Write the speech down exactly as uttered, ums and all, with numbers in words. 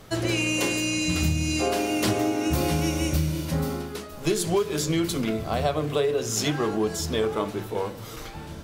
This wood is new to me. I haven't played a zebra wood snare drum before.